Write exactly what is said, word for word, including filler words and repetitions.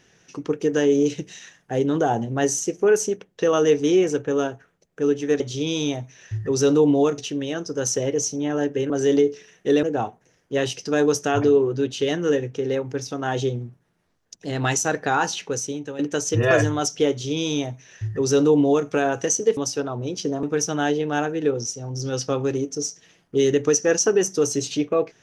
porque daí aí não dá, né? Mas se for assim, pela leveza, pela, pelo divertidinha, usando o humor, o divertimento da série, assim, ela é bem... Mas ele, ele é legal. E acho que tu vai gostar do, do Chandler, que ele é um personagem é, mais sarcástico, assim, então ele tá sempre É, fazendo umas piadinhas, usando o humor para até se defender emocionalmente, né? Um personagem maravilhoso, assim, é um dos meus favoritos. E depois quero saber se tu assistir, qual que